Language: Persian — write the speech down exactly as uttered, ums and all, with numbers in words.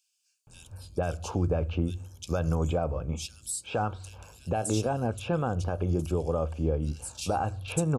در کودکی و نوجوانی. شمس دقیقاً از چه منطقه جغرافیایی و از چه